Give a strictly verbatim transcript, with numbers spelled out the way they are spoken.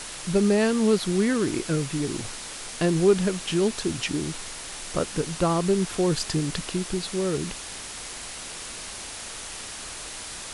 The man was weary of you, and would have jilted you, but that Dobbin forced him to keep his word.